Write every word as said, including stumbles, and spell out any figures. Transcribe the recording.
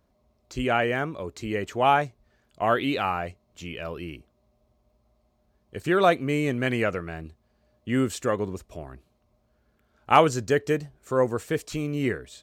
T I M O T H Y R E I G L E. If you're like me and many other men, you've struggled with porn. I was addicted for over fifteen years,